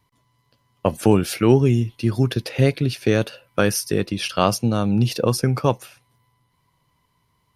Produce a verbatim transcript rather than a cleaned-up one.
Obwohl Flori die Route täglich fährt, weiß der die Straßennamen nicht aus dem Kopf.